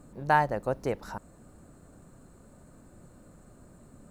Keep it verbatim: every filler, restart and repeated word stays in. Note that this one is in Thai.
ได้แต่ก็เจ็บครับ